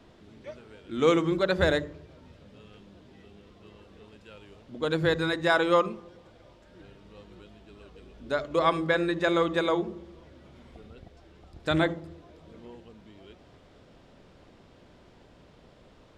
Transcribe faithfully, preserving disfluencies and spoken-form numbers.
loolu bu ñu ko defee rek bu ko defee dana jaar yoon da du am benn jalaw jalaw te nag